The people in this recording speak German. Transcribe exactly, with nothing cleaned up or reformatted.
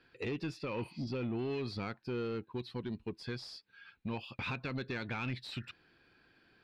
Älteste auf Iserlohn sagte kurz vor dem Prozess noch, hat damit ja gar nichts zu tun.